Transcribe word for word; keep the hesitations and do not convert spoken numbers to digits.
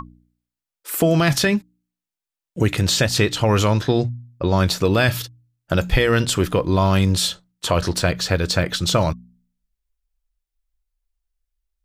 Formatting, we can set it horizontal, align to the left, and appearance, we've got lines, title text, header text, and so on.